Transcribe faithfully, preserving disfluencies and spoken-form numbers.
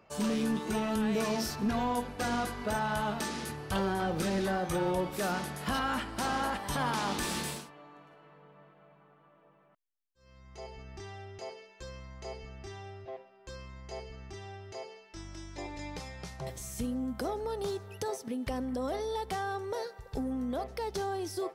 Mintiendo, no papá, abre la boca, ja ja ja. Cinco monitos brincando en la cama, uno cayó y su